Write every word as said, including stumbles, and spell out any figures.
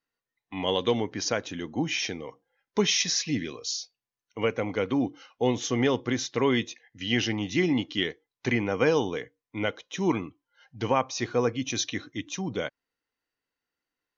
Молодому писателю Гущину посчастливилось. В этом году он сумел пристроить в еженедельнике три новеллы, ноктюрн, два психологических этюда